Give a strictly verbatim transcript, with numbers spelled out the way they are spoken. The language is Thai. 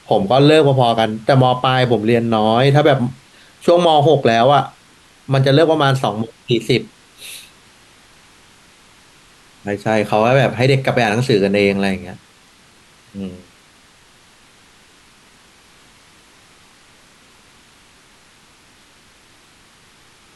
ผมก็เลิกพอๆกันแต่มปลายผมเรียนน้อยถ้าแบบช่วงมหกแล้วอ่ะมันจะเลิกประมาณสองโมงสี่สิบใช่ใช่เขาก็แบบให้เด็กกลับไปอ่านหนังสือกันเองอะไรอย่างเงี้ยอืม